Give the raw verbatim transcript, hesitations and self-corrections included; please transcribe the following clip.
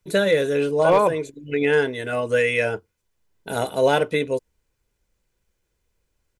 I tell you, there's a lot oh. of things going on. You know, they uh, uh, a lot of people